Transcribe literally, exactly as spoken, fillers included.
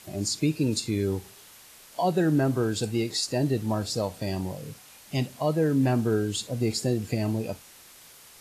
and speaking to other members of the extended Marcel family and other members of the extended family of